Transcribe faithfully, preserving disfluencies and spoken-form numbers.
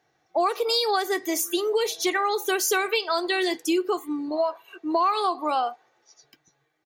Orkney was a distinguished general serving under the Duke of Mar- Marlborough.